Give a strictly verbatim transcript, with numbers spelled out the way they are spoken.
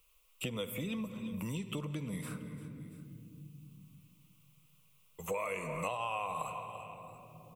Кінофільм «Дні Турбіних». Війна!